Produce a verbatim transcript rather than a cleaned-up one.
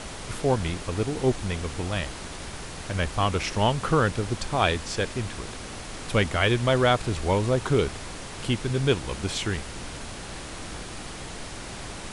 before me a little opening of the land, and I found a strong current of the tide set into it, so I guided my raft as well as I could, to keep in the middle of the stream.